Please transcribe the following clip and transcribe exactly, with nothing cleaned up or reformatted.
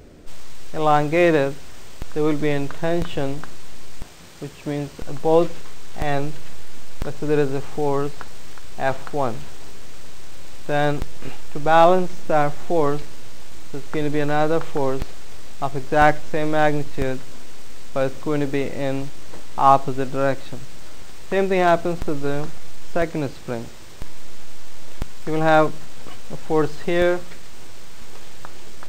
elongated, there will be intention, which means both ends. Let's say there is a force F one. Then to balance that force, there's going to be another force of exact same magnitude, but it's going to be in opposite direction. Same thing happens to the second spring. You will have a force here